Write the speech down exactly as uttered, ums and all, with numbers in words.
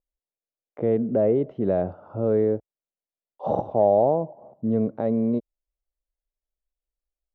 Cái đấy thì là hơi khó, nhưng anh nghĩ